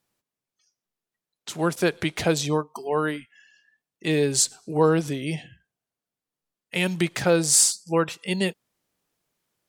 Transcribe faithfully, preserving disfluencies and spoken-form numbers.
It's worth it because your glory is worthy, and because, Lord, in it